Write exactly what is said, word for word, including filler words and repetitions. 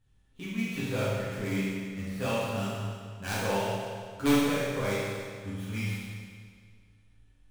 He reaches us for trade and sells none, not all, goods at price which leaves